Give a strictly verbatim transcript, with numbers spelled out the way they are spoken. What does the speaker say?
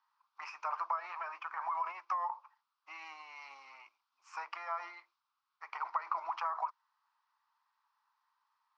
visitar tu país, me ha dicho que es muy bonito y sé que hay que es un país con mucha cultura.